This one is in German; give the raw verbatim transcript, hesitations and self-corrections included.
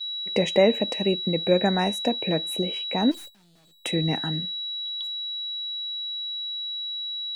Der stellvertretende Bürgermeister plötzlich ganz andere Töne an.